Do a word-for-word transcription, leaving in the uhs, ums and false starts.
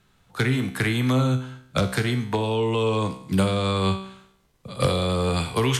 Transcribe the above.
Krím, Krím, Krím bol uh, uh, Rusko